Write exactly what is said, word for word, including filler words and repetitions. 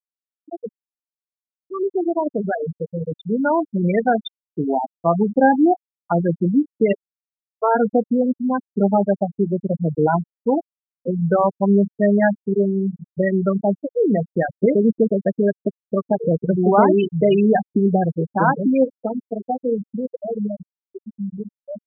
Подразумевается заявка причинов, ponieważ łatwa w uprawie, a rzeczywiście bardzo piękna, wprowadza takiego trochę blasku do pomieszczenia, w którym będą także inne kwiaty. Oczywiście to takie trochę dei, dei, jak bardzo tak. Jest tam trochę jest